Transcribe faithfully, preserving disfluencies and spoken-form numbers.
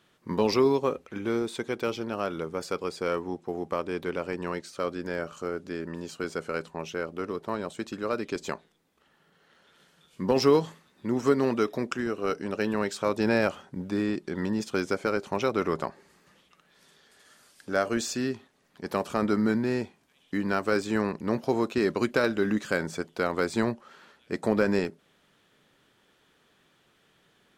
Bonjour, le secrétaire général va s'adresser à vous pour vous parler de la réunion extraordinaire des ministres des Affaires étrangères de l'OTAN et ensuite il y aura des questions. Bonjour, nous venons de conclure une réunion extraordinaire des ministres des Affaires étrangères de l'OTAN. La Russie est en train de mener une invasion non provoquée et brutale de l'Ukraine. Cette invasion est condamnée